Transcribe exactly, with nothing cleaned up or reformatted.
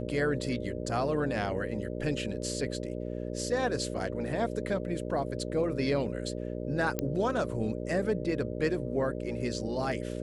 guaranteed your dollar an hour and your pension at sixty, satisfied when half the company's profits go to the owners, not one of whom ever did a bit of work in his life.